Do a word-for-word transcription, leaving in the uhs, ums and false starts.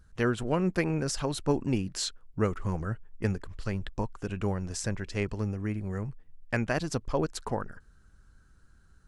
"There's one thing this houseboat needs," wrote Homer in the complaint book that adorned the center table in the reading room, "and that is a poet's corner."